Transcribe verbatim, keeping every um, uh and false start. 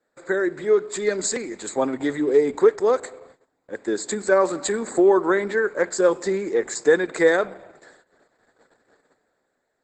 Perry Buick G M C. I just wanted to give you a quick look at this two thousand two Ford Ranger X L T extended cab.